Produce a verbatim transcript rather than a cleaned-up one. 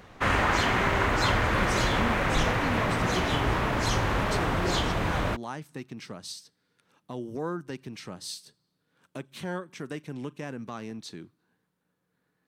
A life they can trust, a word they can trust, a character they can look at and buy into.